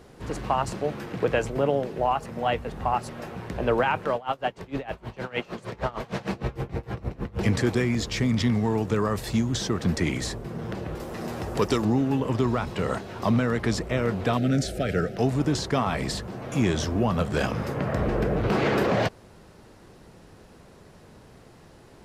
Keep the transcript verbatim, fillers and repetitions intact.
as possible with as little loss of life as possible. And the Raptor allows that to do that for generations to come. In today's changing world, there are few certainties. But the rule of the Raptor, America's air dominance fighter over the skies, is one of them.